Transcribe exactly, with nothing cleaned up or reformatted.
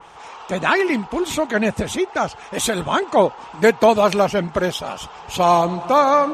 Te da el impulso que necesitas. Es el banco de todas las empresas. Santander.